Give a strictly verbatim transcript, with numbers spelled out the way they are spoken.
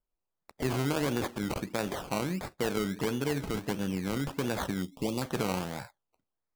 És una de les principals fonts per entendre els esdeveniments de la cinquena croada.